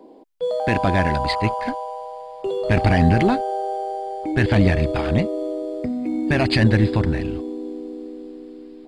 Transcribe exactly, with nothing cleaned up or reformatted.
Per pagare la bistecca? Per prenderla? Per tagliare il pane? Per accendere il fornello.